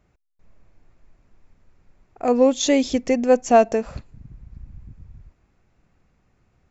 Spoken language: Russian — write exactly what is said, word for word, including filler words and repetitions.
лучшие хиты двадцатых